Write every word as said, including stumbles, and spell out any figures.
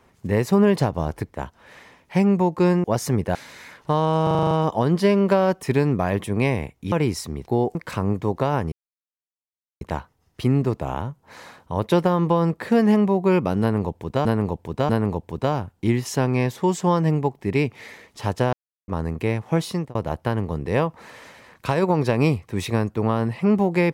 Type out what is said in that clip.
내 손을 잡아 듣다. 행복은 왔습니다. 어, 언젠가 들은 말 중에 이 말이 있습니다. 강도가 아니다. 빈도다. 어쩌다 한번 큰 행복을 만나는 것보다, 만나는 것보다, 만나는 것보다 일상의 소소한 행복들이 잦아나는 게 훨씬 더 낫다는 건데요. 가요광장이 두 시간 동안 행복의